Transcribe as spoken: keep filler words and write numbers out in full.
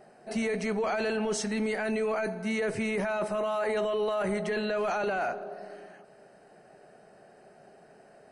يجب على المسلم أن يؤدي فيها فرائض الله جل وعلا